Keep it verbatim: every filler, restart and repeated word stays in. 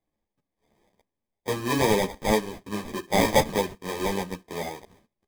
És una de les causes principals d'aquest problema virtual.